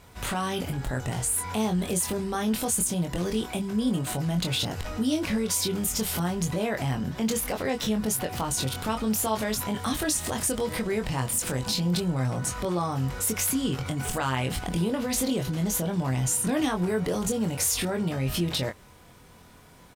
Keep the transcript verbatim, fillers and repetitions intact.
Pride and purpose. M is for mindful sustainability and meaningful mentorship. We encourage students to find their M and discover a campus that fosters problem solvers and offers flexible career paths for a changing world. Belong, succeed, and thrive at the University of Minnesota Morris. Learn how we're building an extraordinary future